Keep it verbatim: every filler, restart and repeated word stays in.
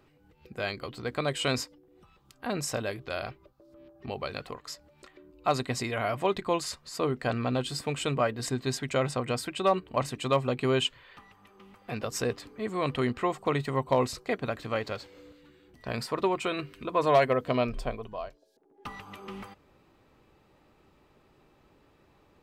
Then go to the connections and select the mobile networks. As you can see, there are verticals, so you can manage this function by this little switcher, so just switch it on or switch it off like you wish. And that's it. If you want to improve quality of your calls, keep it activated. Thanks for the watching, leave us a like or a comment, and goodbye.